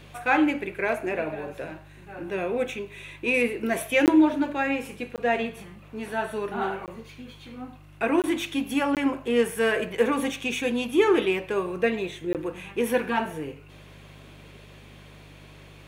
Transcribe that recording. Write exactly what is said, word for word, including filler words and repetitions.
Пасхальная прекрасная работа. Да. Да, очень. И на стену можно повесить и подарить, не зазорно. А розочки из чего? Розочки делаем из... Розочки еще не делали, это в дальнейшем я буду, из органзы.